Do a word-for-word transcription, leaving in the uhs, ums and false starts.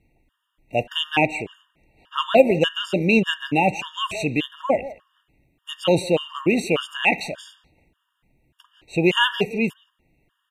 That's natural. However, that doesn't mean that the natural law should be ignored. It's also a resource to access. So we have the three